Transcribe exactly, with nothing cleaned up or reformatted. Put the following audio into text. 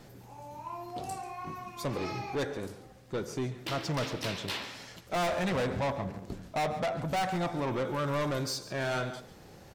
Somebody, Rick did. Good, see? Not too much attention. Uh, anyway, welcome. Uh, ba- backing up a little bit, we're in Romans, and